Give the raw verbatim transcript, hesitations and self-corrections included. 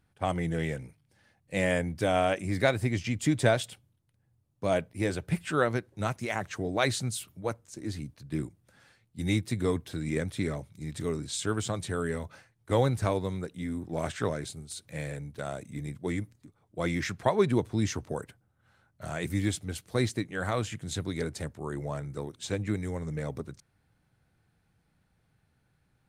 Tommy Nguyen. And uh, he's got to take his G two test, but he has a picture of it, not the actual license. What is he to do? You need to go to the M T O. You need to go to the Service Ontario. Go and tell them that you lost your license, and uh, you need, well, you, well, you should probably do a police report. Uh, if you just misplaced it in your house, you can simply get a temporary one. They'll send you a new one in the mail, but the